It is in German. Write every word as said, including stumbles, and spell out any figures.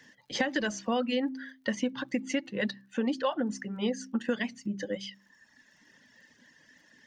Ich halte das Vorgehen, das hier praktiziert wird, für nicht ordnungsgemäß und für rechtswidrig.